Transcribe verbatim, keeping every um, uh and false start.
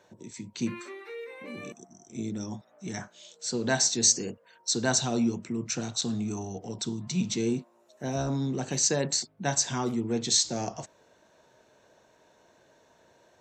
if you keep, you know, yeah. So that's just it. So that's how you upload tracks on your Auto D J. Um, like I said, that's how you register a